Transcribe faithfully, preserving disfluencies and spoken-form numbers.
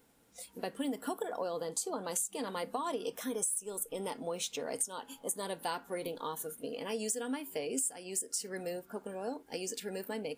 And by putting the coconut oil then too on my skin, on my body, it kind of seals in that moisture. It's not, it's not evaporating off of me. And I use it on my face. I use it to remove coconut oil. I use it to remove my makeup.